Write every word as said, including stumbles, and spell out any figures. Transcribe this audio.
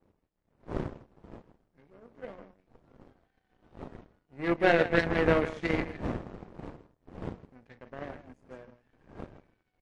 You better bring me those sheep and take a bath instead.